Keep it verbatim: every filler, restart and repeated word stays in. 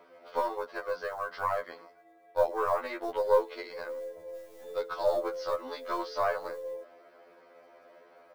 phone with him as they were driving, but were unable to locate him. The call would suddenly go silent.